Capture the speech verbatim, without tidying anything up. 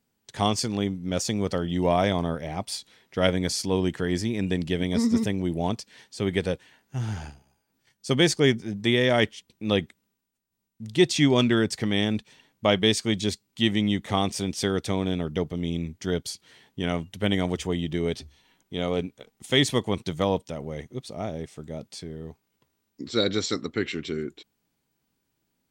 constantly messing with our U I on our apps, driving us slowly crazy, and then giving us mm-hmm. the thing we want. So we get to, uh. so basically the A I like gets you under its command by basically just giving you constant serotonin or dopamine drips, you know, depending on which way you do it, you know, and Facebook was developed that way. Oops. I forgot to. So I just sent the picture to it.